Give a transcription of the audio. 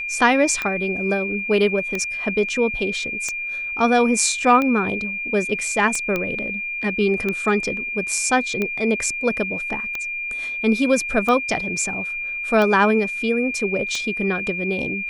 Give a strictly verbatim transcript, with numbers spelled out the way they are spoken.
Cyrus Harding alone waited with his habitual patience, although his strong mind was exasperated at being confronted with such an inexplicable fact, and he was provoked at himself for allowing a feeling to which he could not give a name